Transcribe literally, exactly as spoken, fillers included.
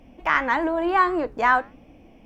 การนะรู้หรือยังหยุดยาว